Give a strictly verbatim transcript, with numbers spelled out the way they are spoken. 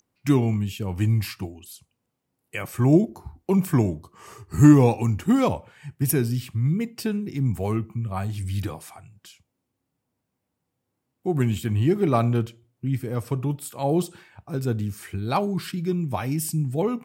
stürmischer Windstoß. Er flog und flog, höher und höher, bis er sich mitten im Wolkenreich wiederfand. »Wo bin ich denn hier gelandet?« rief er verdutzt aus, als er die flauschigen weißen Wolken